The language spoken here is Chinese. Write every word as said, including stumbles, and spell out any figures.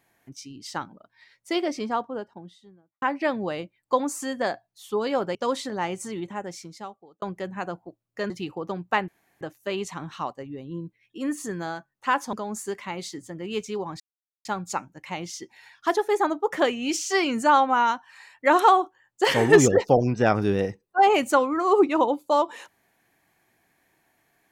级以上了。这个行销部的同事呢，他认为公司的所有的都是来自于他的行销活动跟他的跟实体活动办的非常好的原因，因此呢，他从公司开始整个业绩往上涨的开始，他就非常的不可一世，你知道吗？然后走路有风这样，对不对？对，走路有风。